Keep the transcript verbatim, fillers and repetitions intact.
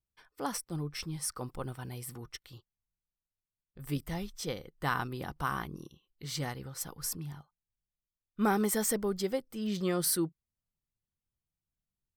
vlastnoručne skomponovanej zvučky. Vitajte, dámy a páni, žiarivo sa usmial. Máme za sebou deväť týždňov sú...